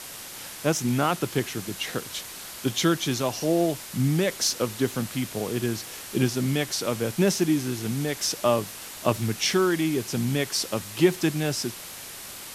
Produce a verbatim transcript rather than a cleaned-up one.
That's not the picture of the church. The church is a whole mix of different people. It is it is a mix of ethnicities. It is a mix of, of maturity. It's a mix of giftedness. It,